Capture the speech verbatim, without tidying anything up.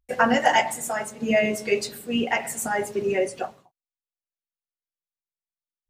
and other exercise videos, go to free exercise videos dot com.